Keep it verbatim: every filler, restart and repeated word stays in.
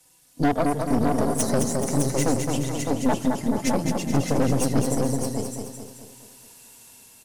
Not everything on its face can be true. Nothing can be true until it is face.